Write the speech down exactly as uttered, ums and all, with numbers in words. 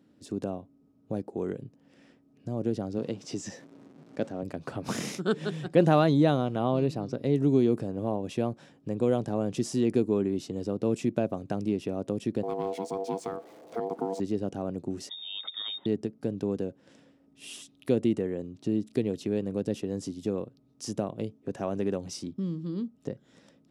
接触到外国人，然后我就想说，哎、欸，其实跟台湾赶快嘛，跟台湾一样啊。然后我就想说，哎、欸，如果有可能的话，我希望能够让台湾人去世界各国旅行的时候，都去拜访当地的学校，都去跟学生介绍他们的故事，介绍台湾的故事，这些更多的各地的人，就是更有机会能够在学生时期就知道，哎、欸，有台湾这个东西。嗯哼，对。